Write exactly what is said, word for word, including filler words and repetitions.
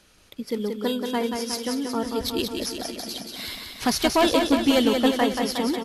It's a local file system or H D F S file system. First of all, it would be a local file system.